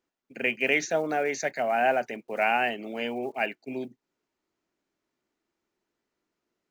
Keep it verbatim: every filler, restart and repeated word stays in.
regresa una vez acabada la temporada de nuevo al club